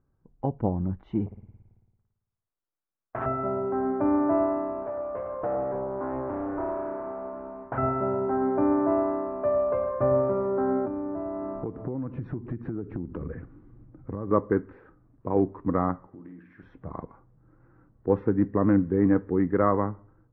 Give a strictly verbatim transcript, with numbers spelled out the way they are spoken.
o ponoći. Od ponoći su ptice začutale. Razapet pauk mrak u lišću spava. Posljednji plamen bdenja poigrava,